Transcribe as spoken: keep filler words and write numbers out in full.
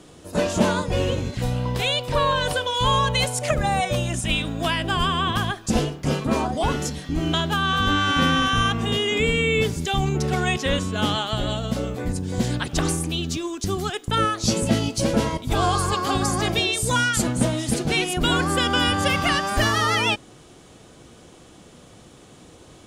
Control me. Because of all this crazy weather. Take a breath. What? Mother, please don't criticize. I just need you to advise. She needs your advice. You're supposed to be wise. Supposed to be this boat's about to capsize.